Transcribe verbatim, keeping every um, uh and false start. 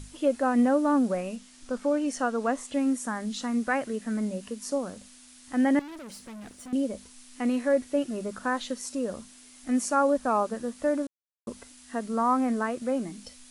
He had gone no long way before he saw the westering sun shine brightly from a naked sword, and then another sprang up to meet it, and he heard faintly the clash of steel, and saw withal that the third of the folk had long and light raiment.